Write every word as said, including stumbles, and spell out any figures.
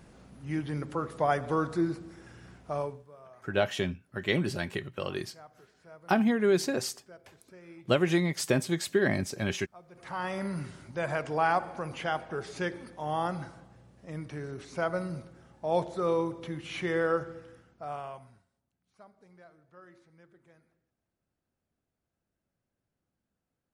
using the first five verses of uh, production or game design capabilities. I'm here to assist, leveraging extensive experience and a str- of the time that had lapsed from chapter six on into seven, also to share um, something that was very significant